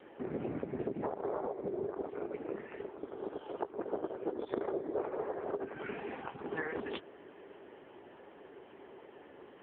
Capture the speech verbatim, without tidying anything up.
There is